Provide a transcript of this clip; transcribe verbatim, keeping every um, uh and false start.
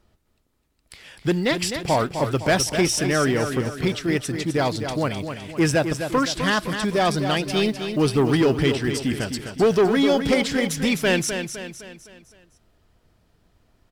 The next, the next part, part of the best case scenario for the Patriots in two thousand twenty is that the first half of two thousand nineteen was the real Patriots defense. Will the real Patriots defense